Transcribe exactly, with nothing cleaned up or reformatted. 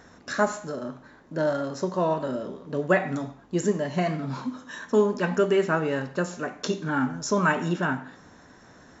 cast the the so call the the web you know using the hand you know so younger days ah we are just like kid lah so naive ah